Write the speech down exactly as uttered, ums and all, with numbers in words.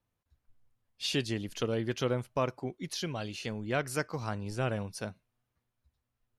Siedzieli wczoraj wieczorem w parku i trzymali się jak zakochani za ręce.